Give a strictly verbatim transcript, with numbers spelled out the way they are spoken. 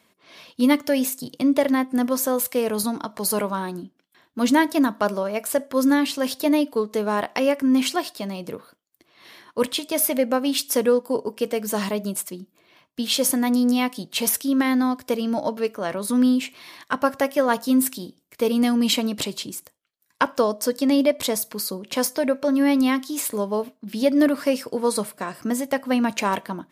Jinak to jistí internet nebo selský rozum a pozorování. Možná tě napadlo, jak se pozná šlechtěnej kultivar a jak nešlechtěnej druh. Určitě si vybavíš cedulku u kytek v zahradnictví. Píše se na ní nějaký český jméno, kterýmu obvykle rozumíš, a pak taky latinský, který neumíš ani přečíst. A to, co ti nejde přes pusu, často doplňuje nějaký slovo v jednoduchých uvozovkách mezi takovejma čárkama.